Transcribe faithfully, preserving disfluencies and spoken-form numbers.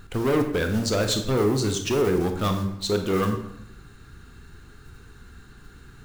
"To rope ends, I suppose, as Jerry will come," said Durham.